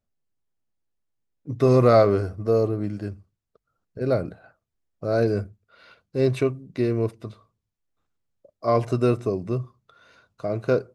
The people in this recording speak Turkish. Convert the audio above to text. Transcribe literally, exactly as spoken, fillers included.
Doğru abi. Doğru bildin. Helal. Aynen. En çok Game of Thrones. altı dört oldu. Kanka